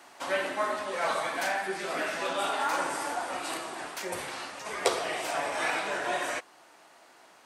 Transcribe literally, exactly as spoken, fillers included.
Red department.